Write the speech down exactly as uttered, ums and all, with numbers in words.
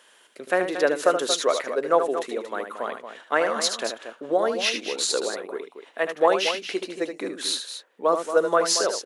Confounded and thunderstruck at the novelty of my crime, I asked her why she was so angry, and why she pitied the goose, rather than myself.